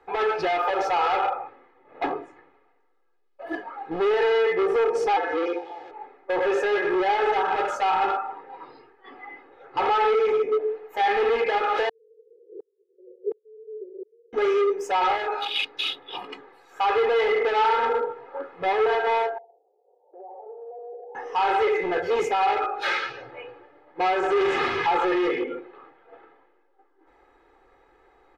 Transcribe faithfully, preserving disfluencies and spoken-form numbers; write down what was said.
मोहम्मद जाफर साहब, मेरे बुजुर्ग साथी प्रोफेसर रियाज अहमद साहब, हमारी फैमिली डॉक्टर साहब, काबिल एहतराम मौलाना हाजिफ नदवी साहब, मुअज़्ज़िज़ हाज़िरीन,